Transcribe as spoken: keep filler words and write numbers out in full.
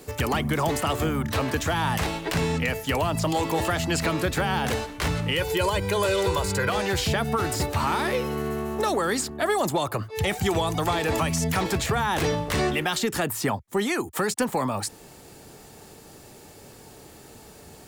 If you like good home-style food, come to Trad. If you want some local freshness, come to Trad. If you like a little mustard on your shepherd's pie, no worries, everyone's welcome. If you want the right advice, come to Trad. Les marchés tradition, for you, first and foremost.